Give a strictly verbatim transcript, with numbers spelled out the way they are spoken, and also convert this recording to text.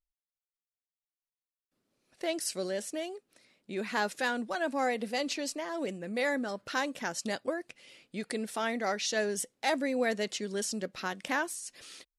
Thanks for listening. You have found one of our adventures now in the Merrimel Podcast Network. You can find our shows everywhere that you listen to podcasts.